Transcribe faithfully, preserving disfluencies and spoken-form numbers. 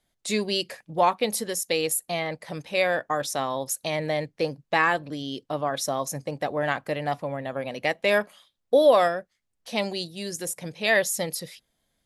do we c- walk into the space and compare ourselves and then think badly of ourselves and think that we're not good enough and we're never going to get there? Or can we use this comparison to